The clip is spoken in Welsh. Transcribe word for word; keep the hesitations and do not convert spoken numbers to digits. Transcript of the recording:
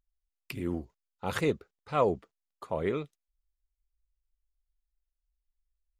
Giw. Achub. Pawb. Coil.